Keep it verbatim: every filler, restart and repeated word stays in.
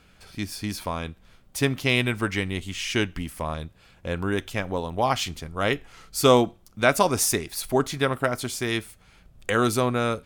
He's he's fine. Tim Kaine in Virginia, he should be fine. And Maria Cantwell in Washington, right? So that's all the safes. fourteen Democrats are safe. Arizona